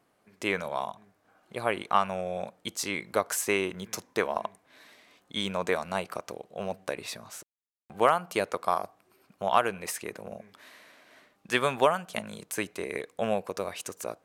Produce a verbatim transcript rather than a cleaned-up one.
っていうのはやはりあの一学生にとってはいいのではないかと思ったりします。ボランティアとかもあるんですけれども、自分ボランティアについて思うことが一つあって、